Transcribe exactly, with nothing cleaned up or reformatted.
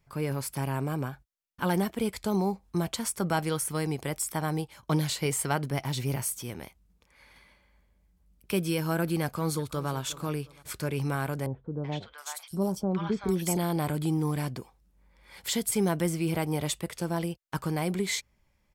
ako jeho stará mama, ale napriek tomu ma často bavil svojimi predstavami o našej svadbe, až vyrastieme. Keď jeho rodina konzultovala školy, v ktorých má Roden študovať, bola som vždy prizvaná na rodinnú radu. Všetci ma bezvýhradne rešpektovali ako najbližší